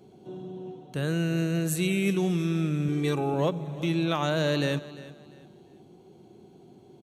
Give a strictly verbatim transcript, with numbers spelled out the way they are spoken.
تنزيل من رب العالمين.